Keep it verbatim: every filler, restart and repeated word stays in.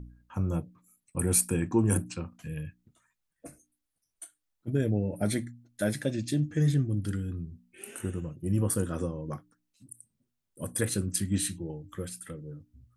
한낱 어렸을 때의 꿈이었죠. 예. 근데 뭐 아직 아직까지 찐팬이신 분들은 그래도 막 유니버설 가서 막 어트랙션 즐기시고 그러시더라고요.